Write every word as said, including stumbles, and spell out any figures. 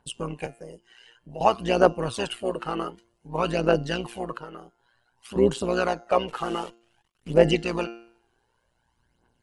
उसको हम कहते हैं। बहुत ज़्यादा प्रोसेस्ड फूड खाना, बहुत ज़्यादा जंक फूड खाना, फ्रूट्स वगैरह कम खाना, वेजिटेबल